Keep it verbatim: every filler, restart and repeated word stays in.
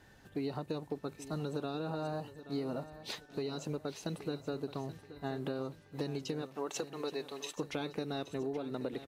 तो यहाँ पे आपको पाकिस्तान नज़र आ रहा है ये वाला। तो यहाँ से मैं पाकिस्तान सेलेक्ट कर देता हूँ एंड देन नीचे मैं अपना व्हाट्सएप नंबर देता हूँ, जिसको ट्रैक करना है अपने वो वाला नंबर लिख